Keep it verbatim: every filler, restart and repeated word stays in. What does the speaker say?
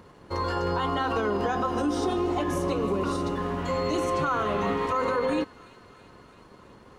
Another revolution extinguished, this time further reaching.